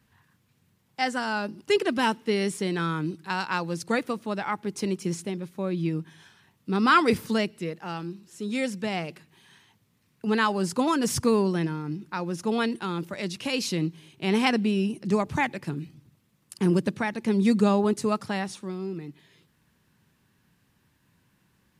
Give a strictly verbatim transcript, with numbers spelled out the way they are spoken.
As uh, thinking about this, and um, I, I was grateful for the opportunity to stand before you, my mom reflected um, some years back when I was going to school, and um, I was going um, for education, and I had to be do a practicum. And with the practicum, you go into a classroom, and